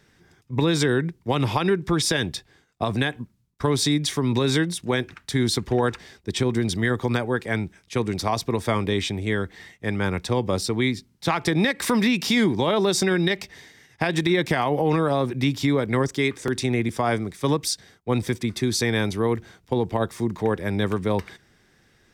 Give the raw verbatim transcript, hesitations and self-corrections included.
Blizzard, one hundred percent of net proceeds from Blizzards went to support the Children's Miracle Network and Children's Hospital Foundation here in Manitoba. So we talked to Nick from D Q, loyal listener Nick Hajadiakow, owner of D Q at Northgate, thirteen eighty-five McPhillips, one fifty-two Saint Anne's Road, Polo Park Food Court, and Neverville.